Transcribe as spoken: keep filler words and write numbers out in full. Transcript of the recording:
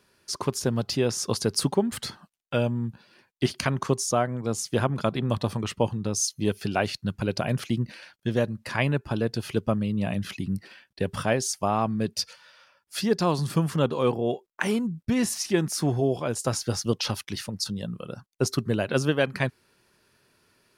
Das ist kurz der Matthias aus der Zukunft. Ähm, ich kann kurz sagen, dass wir haben gerade eben noch davon gesprochen, dass wir vielleicht eine Palette einfliegen. Wir werden keine Palette Flippermania einfliegen. Der Preis war mit viertausendfünfhundert Euro ein bisschen zu hoch, als das, was wirtschaftlich funktionieren würde. Es tut mir leid. Also wir werden kein